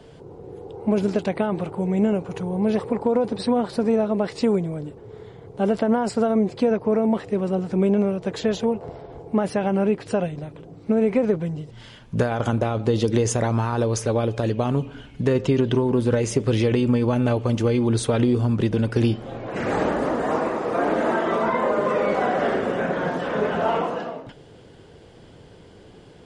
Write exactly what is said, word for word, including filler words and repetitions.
موږ دلته ټکان پر کوو مینه نه پټوو موږ خپل کورو ته پسې واخیستو دی دغه باغچې ونیولې دلته ناست دغه منطقې د کورو مخ ته به دلته مینه راته کښېښول ما چې هغه نرۍ کوڅه رایله کړه نورې ګردې بندي دي د ارغنداب د جګړې سره مهاله وسلوالو طالبانو د تیرو درو ورځو راهیسې پر ژړۍ میوند او پنجوایي ولسوالیو هم بریدونه کړي